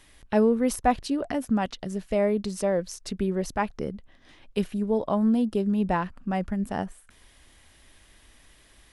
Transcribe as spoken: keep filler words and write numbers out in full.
I will respect you as much as a fairy deserves to be respected, if you will only give me back my princess."